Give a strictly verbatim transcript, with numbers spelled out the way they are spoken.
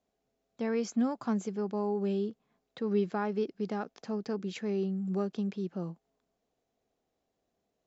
there is no conceivable way to revive it without totally betraying working people.